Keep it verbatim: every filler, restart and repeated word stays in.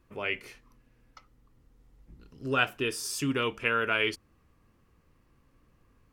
like leftist pseudo paradise